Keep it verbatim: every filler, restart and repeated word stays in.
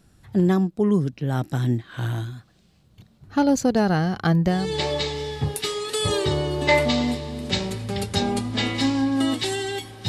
enam puluh delapan H. Halo saudara, Anda